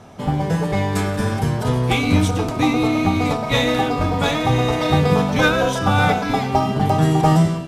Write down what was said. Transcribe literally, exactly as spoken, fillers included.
He used to be a gambling man just like you.